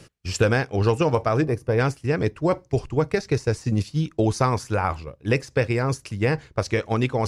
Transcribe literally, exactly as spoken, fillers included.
Justement, aujourd'hui, on va parler d'expérience client, mais toi, pour toi, qu'est-ce que ça signifie au sens large? L'expérience client, parce qu'on est conscient